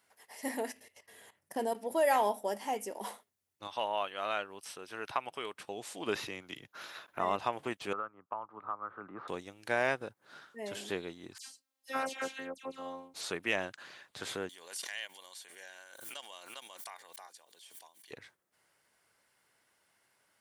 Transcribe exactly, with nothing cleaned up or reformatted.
可能不会让我活太久。哦，原来如此，就是他们会有仇富的心理，然后他们会觉得你帮助他们是理所应该的，就是这个意思。但是也不能随便，就是有了钱也不能随便那么那么大手大脚的去帮别人。